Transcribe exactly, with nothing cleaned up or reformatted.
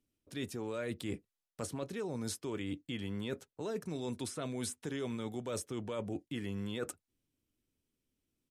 Третий лайки. Посмотрел он истории или нет? Лайкнул он ту самую стрёмную губастую бабу или нет?